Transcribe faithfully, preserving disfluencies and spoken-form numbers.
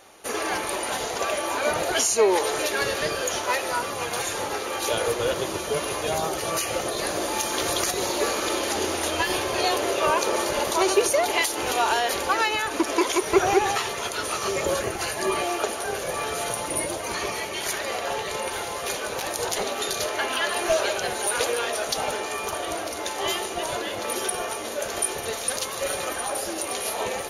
So. Oh, süße Ketten überall. Komm mal her.